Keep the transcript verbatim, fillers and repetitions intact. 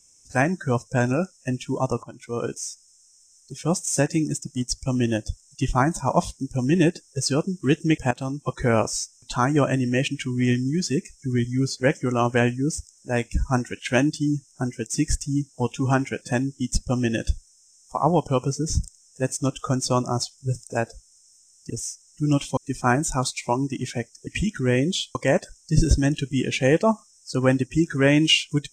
Sine curve panel and two other controls. The first setting is the beats per minute. It defines how often per minute a certain rhythmic pattern occurs. To tie your animation to real music, you will use regular values like one hundred twenty, one hundred sixty or two hundred ten beats per minute. For our purposes, let's not concern us with that. This do not forget defines how strong the effect. The peak range, forget, this is meant to be a shader, so when the peak range would